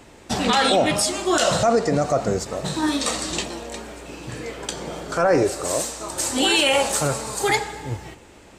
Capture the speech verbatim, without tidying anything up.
아, 입에 침 고요. 食べてなかったですか？はい。辛いですか？いいえ。これ？